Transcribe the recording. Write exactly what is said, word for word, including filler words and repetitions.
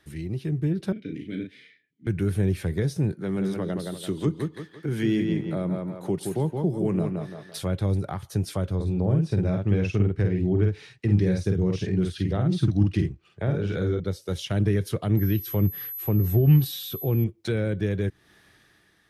wenig im Bild hat. Ich meine, wir dürfen ja nicht vergessen, wenn wir das mal ganz zurück bewegen, ähm, kurz vor Corona, zwanzig achtzehn, zwanzig neunzehn, da hatten wir ja schon eine Periode, in der es der deutschen Industrie gar nicht so gut ging. Ja, also das, das scheint ja jetzt so angesichts von, von Wumms und äh, der, der